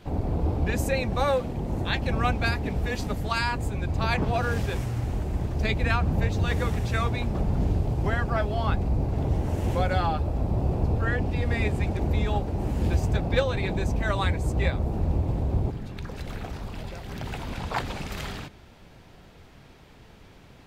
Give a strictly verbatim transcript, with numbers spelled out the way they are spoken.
This same boat, I can run back and fish the flats and the tide waters and take it out and fish Lake Okeechobee wherever I want. But uh, it's pretty amazing to feel the stability of this Carolina skiff.